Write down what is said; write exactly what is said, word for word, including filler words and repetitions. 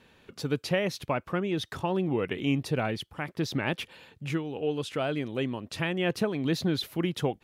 To the test by Premier's Collingwood in today's practice match. Dual All-Australian Leigh Montagna telling listeners Footy Talk